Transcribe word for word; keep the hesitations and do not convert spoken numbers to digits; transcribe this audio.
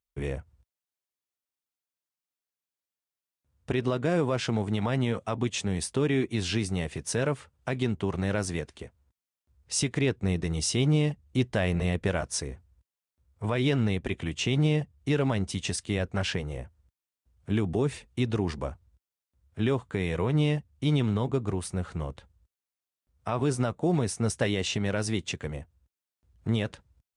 Предлагаю вашему вниманию обычную историю из жизни офицеров агентурной разведки. Секретные донесения и тайные операции. Военные приключения и романтические отношения. Любовь и дружба. Легкая ирония и немного грустных нот. А вы знакомы с настоящими разведчиками? Нет?